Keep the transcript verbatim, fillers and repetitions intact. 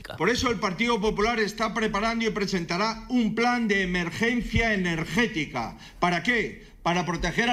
Por eso el Partido Popular está preparando y presentará un plan de emergencia energética. ¿Para qué? Para proteger a